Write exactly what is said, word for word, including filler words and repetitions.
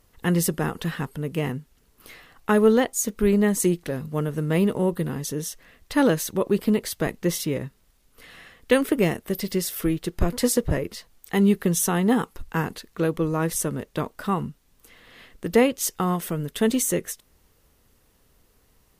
and is about to happen again. I will let Sabrina Ziegler, one of the main organisers, tell us what we can expect this year. Don't forget that it is free to participate, and you can sign up at global life summit dot com. The dates are from the twenty-sixth